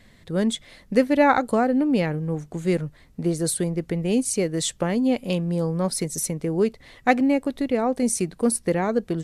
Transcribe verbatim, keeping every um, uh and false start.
anos, deverá agora nomear um novo governo. Desde a sua independência da Espanha, em mil novecentos e sessenta e oito, a Guiné Equatorial tem sido considerada pelos